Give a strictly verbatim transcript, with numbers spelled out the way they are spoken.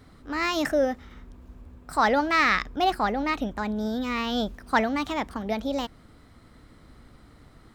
ไม่คือขอล่วงหน้าไม่ได้ขอล่วงหน้าถึงตอนนี้ไงขอล่วงหน้าแค่แบบของเดือนที่แล้ว